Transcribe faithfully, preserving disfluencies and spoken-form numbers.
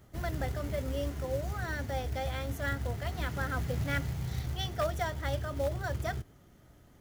Minh bởi công trình nghiên cứu về cây an xoa của các nhà khoa học Việt Nam. Nghiên cứu cho thấy có bốn hợp chất